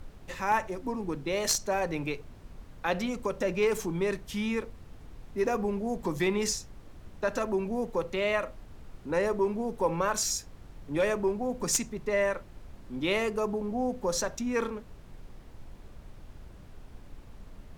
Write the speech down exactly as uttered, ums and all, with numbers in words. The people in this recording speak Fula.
ha e ɓurgo destade nge adi ko tagefu mercure, ɗiɗaɓu ngu ko Vénus, tataɓu ngu ko Terre, nayaɓu ngu ko Mars, njoyaɓu ngu ko Jupiter, njeegaɓu ngu ko Saturne,